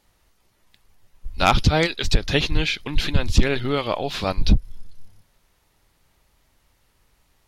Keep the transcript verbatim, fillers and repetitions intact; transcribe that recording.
Nachteil ist der technisch und finanziell höhere Aufwand.